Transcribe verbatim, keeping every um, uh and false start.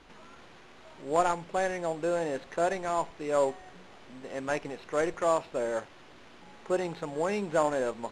what I'm planning on doing is cutting off the oak and making it straight across there, putting some wings on it of my